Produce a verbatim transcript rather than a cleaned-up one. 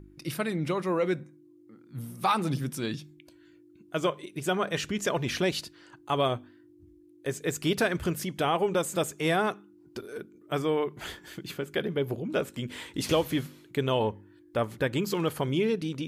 Ich fand den Jojo Rabbit wahnsinnig witzig. Also, ich sag mal, er spielt's ja auch nicht schlecht, aber es, es geht da im Prinzip darum, dass, dass er, also, ich weiß gar nicht mehr, worum das ging. Ich glaube, wir, genau, da, da ging's um eine Familie, die, die